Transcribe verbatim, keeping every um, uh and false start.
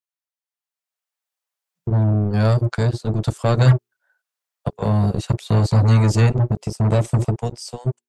Hm, ja, okay, ist 'ne gute Frage. Aber ich habe so was noch nie gesehen mit diesem Waffenverbotszone.